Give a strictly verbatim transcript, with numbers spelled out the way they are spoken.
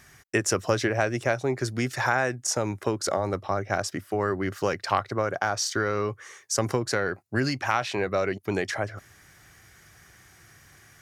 it's a pleasure to have you, Kathleen, because we've had some folks on the podcast before. We've like talked about Astro. Some folks are really passionate about it when they try to